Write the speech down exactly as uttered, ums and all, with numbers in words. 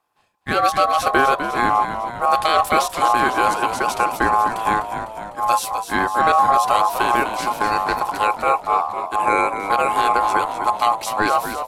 You understand what's a bit of you, when the canvas to see it as it just and feel from you. If that's the fear from it, you start feeding, you feel it with the character. In her, in her hand, and feel the box real.